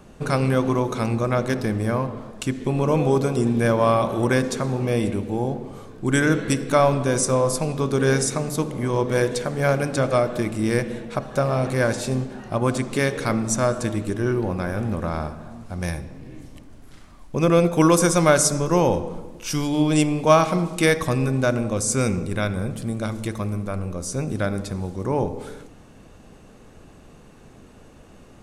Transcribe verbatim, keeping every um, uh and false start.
강력으로 강건하게 되며 기쁨으로 모든 인내와 오래 참음에 이르고 우리를 빛 가운데서 성도들의 상속 유업에 참여하는 자가 되기에 합당하게 하신 아버지께 감사드리기를 원하였노라. 아멘. 오늘은 골로새서 말씀으로 주님과 함께 걷는다는 것은 이라는 주님과 함께 걷는다는 것은 이라는 제목으로